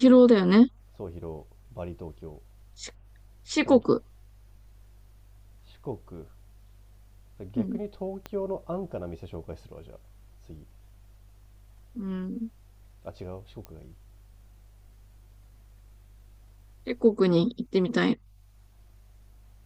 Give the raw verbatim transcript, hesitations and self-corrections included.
疲労だよね。そう、広尾、バリ東京。し、四国。四国。逆に東京の安価な店紹介するわ、じゃあ次。うん。あ、違う、四国がいい。四国に行ってみたい。